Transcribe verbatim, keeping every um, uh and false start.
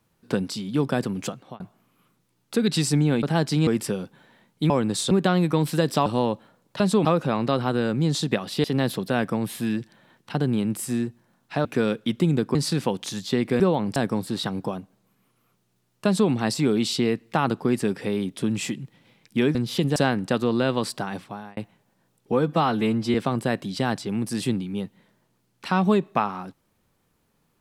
等级又该怎么转换？这个其实没有他的经验规则。因为人的时候，因为当一个公司在招的时候，但是我们会考量到他的面试表现、现在所在的公司、他的年资，还有一个一定的是否直接跟一个网站的公司相关。但是我们还是有一些大的规则可以遵循。有一个现在站叫做 Levelstar F Y I， 我会把连接放在底下的节目资讯里面。他会把